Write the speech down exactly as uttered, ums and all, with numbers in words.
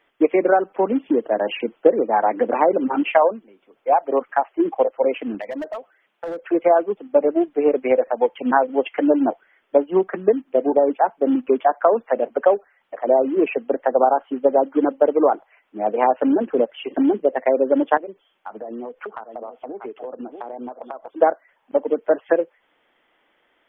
የፌደራል ፖሊስ የጸረ ሽብር የጋራ ግብረ ኃይል ማምሻውን ለኢትዮጵያ ብሮድካስቲንግ ኮርፖሬሽን እንደገለጸው ሰዎቹ የተያዙት በደቡብ ብሔር ብሔረሰቦችና ሕዝቦች ክልል ነው። በዚሁ ክልል ደቡባዊ ጫፍ በሚገኝ ጫካ ውስጥ ተደብቀው ለተለያዩ የሽብር ተግባራት ሲዘጋጁ ነበር ብሏል። ሚያዝያ ሀያ ስምንት ሁለት ሺህ ስምንት በተካሄደ ዘመቻ ግን አብዛኛዎቹ ካለባሰቡት የጦር መሳሪያና ቁሳቁስ ጋር በቁጥጥር ስር